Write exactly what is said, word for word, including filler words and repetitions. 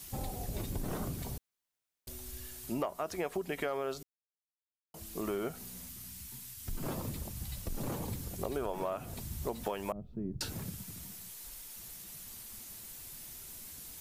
Na, hát igen, futni kell, mert ez lő. Na, mi van már? Robbanj már szét.